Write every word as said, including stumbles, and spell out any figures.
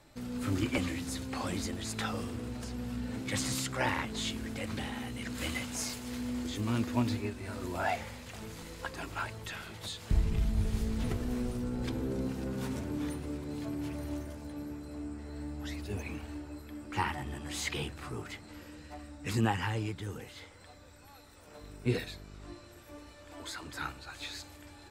From the innards of poisonous toads. Just to scratch your dead man in minutes. Would you mind pointing it the other way? I don't like toads. What are you doing? Planning an escape route. Isn't that how you do it? Yes. Well, sometimes I just